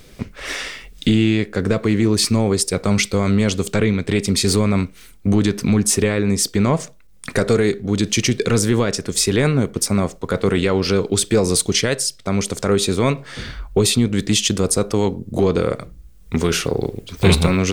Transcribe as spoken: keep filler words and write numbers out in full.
И когда появилась новость о том, что между вторым и третьим сезоном будет мультсериальный спин-офф, который будет чуть-чуть развивать эту вселенную пацанов, по которой я уже успел заскучать, потому что второй сезон осенью две тысячи двадцатого года вышел. То uh-huh. есть он уже